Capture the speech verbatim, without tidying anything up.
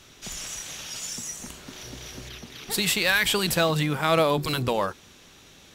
See, she actually tells you how to open a door.